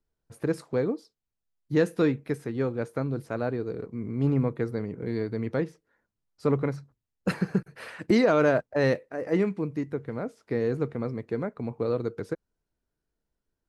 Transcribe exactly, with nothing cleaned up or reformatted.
tres juegos, ya estoy, qué sé yo, gastando el salario de- mínimo que es de mi, eh, de mi país, solo con eso. Y ahora, eh, hay hay un puntito que más, que es lo que más me quema como jugador de P C.